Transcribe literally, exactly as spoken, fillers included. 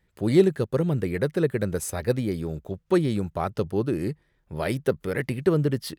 புயலுக்கு அப்புறம் அந்த இடத்துல கிடந்த சகதியையும் குப்பையையும் பாத்தபோது வயித்த பிரட்டிக்கிட்டு வந்துடுச்சு.